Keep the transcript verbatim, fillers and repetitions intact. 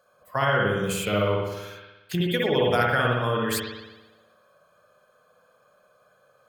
prior to the show. Can you give a little background on your